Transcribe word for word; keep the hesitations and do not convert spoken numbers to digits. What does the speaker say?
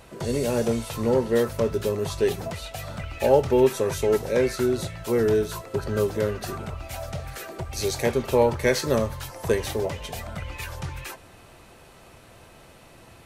any items nor verify the donor statements. All boats are sold as is, where is, with no guarantee. This is Captain Paul casting off. Thanks for watching.